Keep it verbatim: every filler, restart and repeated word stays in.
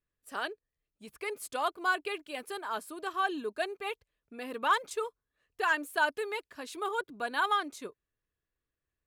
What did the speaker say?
ژھن یتھ کٔنۍ stock market کینژن آسودٕ حال لوٗکن پیٹھ مہربان چھُ تہٕ امہ ساتہٕ مےٚ خشمہ ہوٚت بناوان چھُ۔